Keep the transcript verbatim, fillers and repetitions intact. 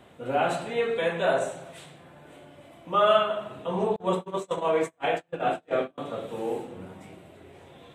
રાષ્ટ્રીય પેદાશ માં અમુક વસ્તુનો સમાવેશ થાય છે, રાષ્ટ્રીય આવકમાં થતો નથી.